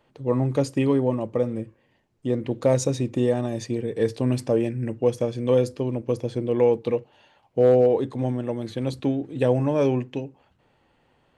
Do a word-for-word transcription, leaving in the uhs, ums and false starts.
Te ponen un castigo y bueno, aprende. Y en tu casa si te llegan a decir, esto no está bien, no puedo estar haciendo esto, no puedo estar haciendo lo otro. O, y como me lo mencionas tú, ya uno de adulto